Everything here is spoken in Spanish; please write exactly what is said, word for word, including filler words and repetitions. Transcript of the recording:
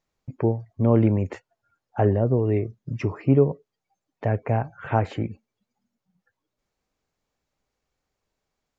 Tipo No Limit, al lado de Yujiro Takahashi.